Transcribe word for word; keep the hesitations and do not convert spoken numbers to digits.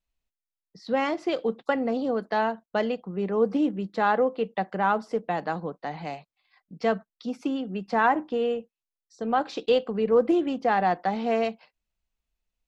स्वयं से उत्पन्न नहीं होता, बल्कि विरोधी विचारों के टकराव से पैदा होता है। जब किसी विचार के समक्ष एक विरोधी विचार आता है